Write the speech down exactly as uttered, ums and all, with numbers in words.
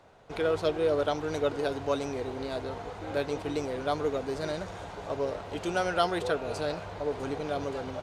केदार सरले अब राम्रो नै गर्दैछ आज बलिङहरु पनि आज ब्याटिङ फिल्डिङहरु राम्रो गर्दैछन् हैन अब यो टुर्नामेन्ट राम्रो स्टार्ट भएछ हैन अब भोलि पनि राम्रो गर्ने